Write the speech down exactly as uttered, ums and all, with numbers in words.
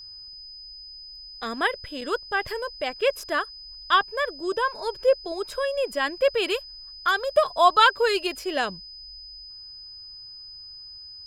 আমার ফেরত পাঠানো প্যাকেজটা আপনার গুদাম অবধি পৌঁছয়নি জানতে পেরে আমি তো অবাক হয়ে গেছিলাম!